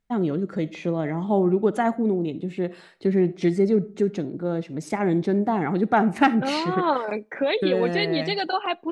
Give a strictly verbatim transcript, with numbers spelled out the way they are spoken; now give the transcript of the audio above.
酱油就可以吃了。然后如果再糊弄点，就是就是直接就就整个什么虾仁蒸蛋，然后就拌饭吃。啊，可以，我觉得你这个都还不